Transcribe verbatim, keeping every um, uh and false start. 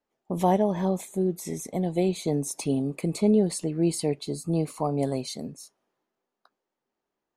Vital Health Foods' innovations team continuously researches new formulations.